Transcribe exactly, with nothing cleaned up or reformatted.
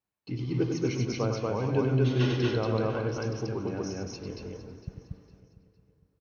Die Liebe zwischen zwei Freundinnen bildete dabei eines der populärsten Themen.